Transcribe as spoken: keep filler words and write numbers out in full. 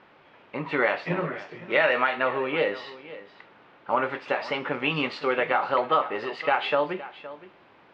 Interesting. Interesting. Yeah, they might know who he is. I wonder if it's that same convenience store that got held up. Is it Scott Shelby?